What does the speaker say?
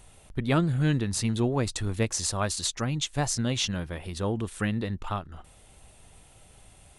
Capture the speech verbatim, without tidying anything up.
But young Herndon seems always to have exercised a strange fascination over his older friend and partner.